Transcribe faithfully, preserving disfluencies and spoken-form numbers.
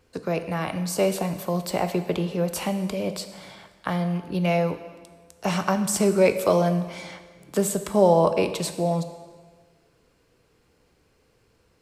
a great night, and I'm so thankful to everybody who attended, and you know, I'm so grateful, and the support, it just warms